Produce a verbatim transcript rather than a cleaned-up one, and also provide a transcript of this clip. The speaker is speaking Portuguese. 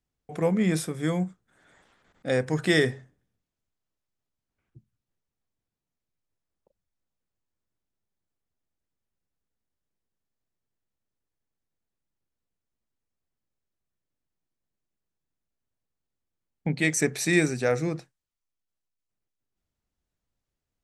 Compromisso, viu? É, por quê? Com o que que você precisa de ajuda?